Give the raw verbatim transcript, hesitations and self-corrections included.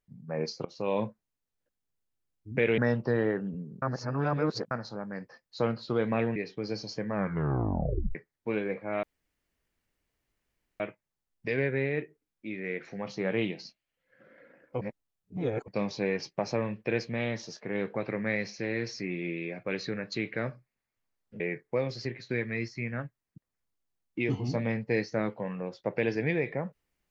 me destrozó. Pero realmente, no, me sanó una media semana solamente. Solamente estuve mal un día después de esa semana. Pude dejar de beber y de fumar cigarrillos. Okay. Entonces pasaron tres meses, creo, cuatro meses, y apareció una chica. Eh, podemos decir que estudié medicina, y yo uh-huh. justamente estaba con los papeles de mi beca,